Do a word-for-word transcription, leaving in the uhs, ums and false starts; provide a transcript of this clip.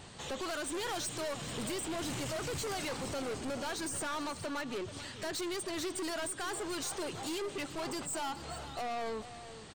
такого размера, что здесь может не только человек утонуть, но даже сам автомобиль. Также местные жители рассказывают, что им приходится э,